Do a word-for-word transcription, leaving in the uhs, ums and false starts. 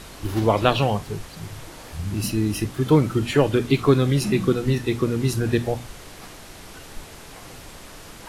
de vouloir de l'argent, en fait. Et c'est, c'est plutôt une culture de économise, économise, économise, ne dépense.